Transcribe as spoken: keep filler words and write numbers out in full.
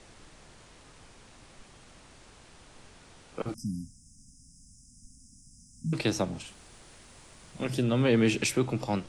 Ok, ok, ça marche. Ok, non, mais, mais je, je peux comprendre.